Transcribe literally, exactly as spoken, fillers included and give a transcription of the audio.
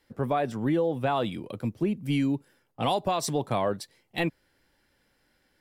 It provides real value, a complete view on all possible cards, and